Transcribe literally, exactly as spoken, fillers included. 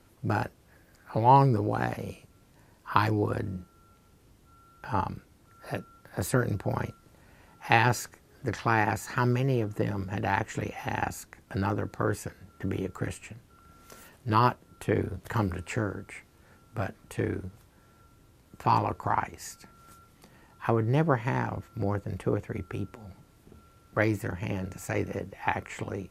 But along the way, I would, um, at a certain point, ask the class how many of them had actually asked another person to be a Christian. Not to come to church, but to follow Christ. I would never have more than two or three people raise their hand to say they'd actually